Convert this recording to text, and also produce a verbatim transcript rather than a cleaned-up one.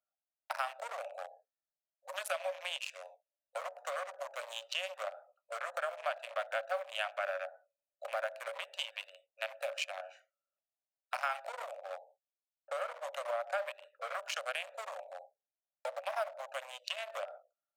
aha nkuruungo gumizamu omu maisho orikutoora oruguuto nyingyendwa orurikuraba omu matemba ga tawuni ya Mbarara kumara kilomita ibiri na mita rushanju. Aha nkuruungo toora oruguuto rwa kabiri orurikushohora enkuruungo oguma aha ruguuto nyingyendwa